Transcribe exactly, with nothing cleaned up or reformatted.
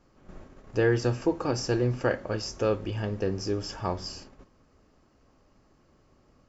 there is a food court selling Fried Oyster behind Denzil's house